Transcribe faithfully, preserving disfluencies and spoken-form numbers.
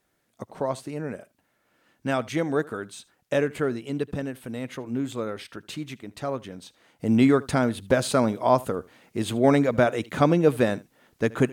across the internet. Now, Jim Rickards, editor of the independent financial newsletter Strategic Intelligence and New York Times bestselling author, is warning about a coming event that could